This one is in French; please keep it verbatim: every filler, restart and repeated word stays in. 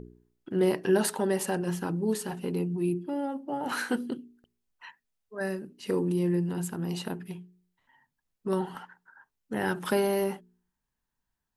Mais lorsqu'on met ça dans sa bouche, ça fait des bruits. Pom, pom. Ouais, j'ai oublié le nom, ça m'a échappé. Bon, mais après,